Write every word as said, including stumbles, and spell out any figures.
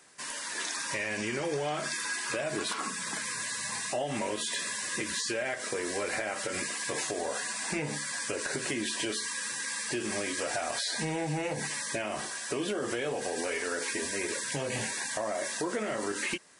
And you know what? That is almost exactly what happened before. Hmm. The cookies just didn't leave the house. Mm-hmm. Now, those are available later if you need it. Okay. All right, we're going to repeat